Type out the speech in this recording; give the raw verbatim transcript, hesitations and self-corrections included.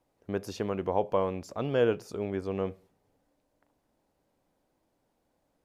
damit sich jemand überhaupt bei uns anmeldet, ist irgendwie so eine